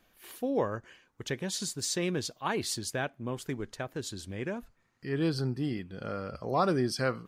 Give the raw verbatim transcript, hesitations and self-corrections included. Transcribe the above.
four, which I guess is the same as ice. Is that mostly what Tethys is made of? It is indeed. Uh, a lot of these have